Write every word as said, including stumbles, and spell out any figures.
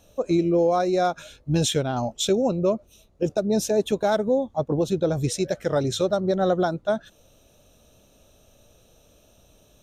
y lo haya mencionado. Segundo, él también se ha hecho cargo, a propósito de las visitas que realizó también a la planta,